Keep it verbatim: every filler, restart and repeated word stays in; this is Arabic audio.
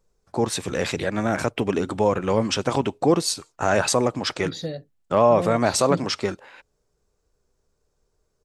كورس في الاخر يعني، انا اخدته بالاجبار، اللي هو مش هتاخد الكورس هيحصل لك مشكله. مش اه فاهم، هيحصل لك ماشي. مشكله.